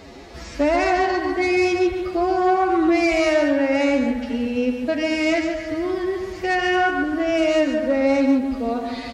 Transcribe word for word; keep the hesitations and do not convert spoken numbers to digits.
Серденько миленький, присунься близенько,